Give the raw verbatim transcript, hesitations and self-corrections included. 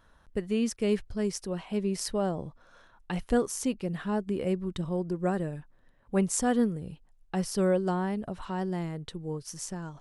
but these gave place to a heavy swell. I felt sick and hardly able to hold the rudder, when suddenly I saw a line of high land towards the south.